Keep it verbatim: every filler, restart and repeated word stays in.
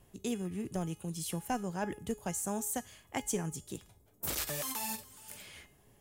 qui évolue dans les conditions favorables de croissance, a-t-il indiqué.